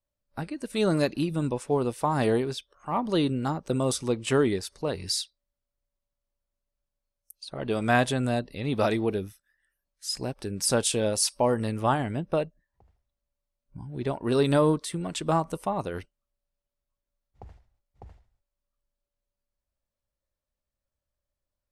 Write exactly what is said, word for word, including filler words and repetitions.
I get the feeling that even before the fire, it was probably not the most luxurious place. It's hard to imagine that anybody would have slept in such a Spartan environment, but well, we don't really know too much about the father.